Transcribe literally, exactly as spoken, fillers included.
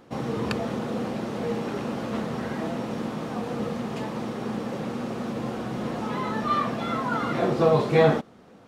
Almost camp.